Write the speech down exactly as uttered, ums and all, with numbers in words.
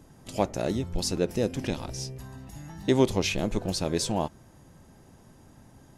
trois tailles pour s'adapter à toutes les races. Et votre chien peut conserver son A.